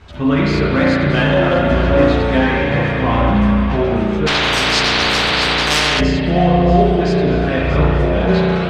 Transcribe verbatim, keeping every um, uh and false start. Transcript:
Police arrest a man alleged to gang crime called This sworn all listed as their documents.